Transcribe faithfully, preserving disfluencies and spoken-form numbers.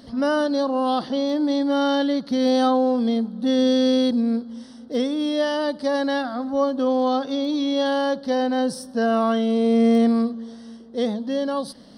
الرحمن الرحيم مالك يوم الدين إياك نعبد وإياك نستعين اهدنا